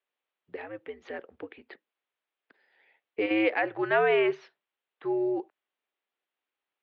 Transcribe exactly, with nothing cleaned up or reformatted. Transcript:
Déjame pensar un poquito. Eh, ¿alguna vez tú